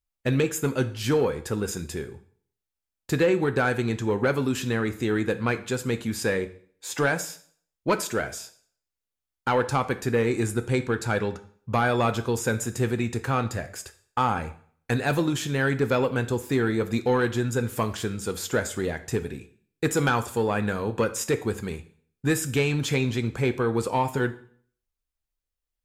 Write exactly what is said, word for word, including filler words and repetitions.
and makes them a joy to listen to. Today we're diving into a revolutionary theory that might just make you say, stress? What stress? Our topic today is the paper titled Biological Sensitivity to Context, I, an evolutionary developmental theory of the origins and functions of stress reactivity. It's a mouthful, I know, but stick with me. This game-changing paper was authored